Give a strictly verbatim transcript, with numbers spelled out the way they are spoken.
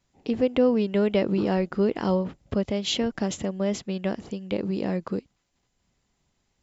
Even though we know that we are good, our potential customers may not think that we are good.